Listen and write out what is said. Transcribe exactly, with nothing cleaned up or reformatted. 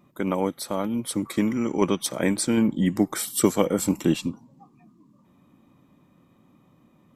genaue Zahlen zum Kindle oder zu einzelnen E-Books zu veröffentlichen.